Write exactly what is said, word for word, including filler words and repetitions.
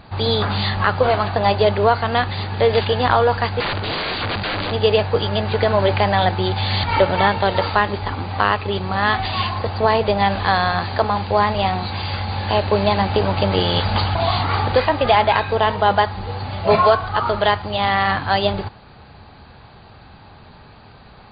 Aku memang sengaja dua karena rezekinya Allah kasih ini, jadi aku ingin juga memberikan yang lebih. Mudah-mudahan tahun depan bisa empat, lima sesuai dengan uh, kemampuan yang saya punya nanti. Mungkin di itu kan tidak ada aturan babat bobot atau beratnya uh, yang di